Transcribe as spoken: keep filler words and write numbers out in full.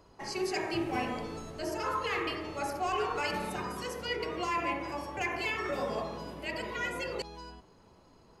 Shiv Shakti Point. The soft landing was followed by successful deployment of Pragyan rover, recognizing the